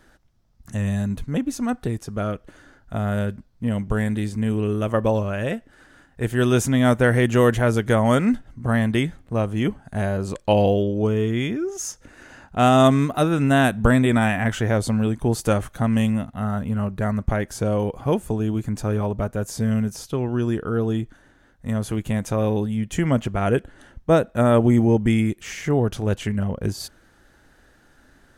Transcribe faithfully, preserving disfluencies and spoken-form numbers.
and maybe some updates about, uh, you know, Brandy's new lover boy. If you're listening out there, hey, George, how's it going? Brandy, love you, as always. Um, other than that, Brandy and I actually have some really cool stuff coming, uh, you know, down the pike. So hopefully we can tell you all about that soon. It's still really early, you know, so we can't tell you too much about it. But uh, we will be sure to let you know as